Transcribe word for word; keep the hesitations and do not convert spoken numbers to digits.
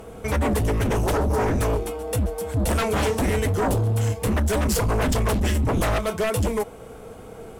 Let me make him in the whole world know. Tell him where you really go. Tell him something right on the people, all I got to know.